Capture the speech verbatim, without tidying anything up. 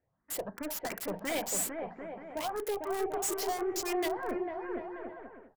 So the prospect of this, why would they be able to turn to now?